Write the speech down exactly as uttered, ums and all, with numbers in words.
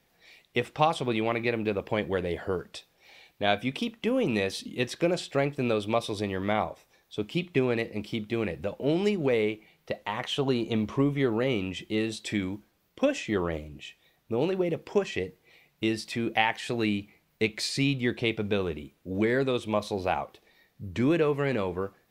If possible, you want to get them to the point where they hurt. Now, if you keep doing this, it's going to strengthen those muscles in your mouth. So keep doing it and keep doing it. The only way to actually improve your range is to push your range. The only way to push it is to actually exceed your capability. Wear those muscles out. Do it over and over.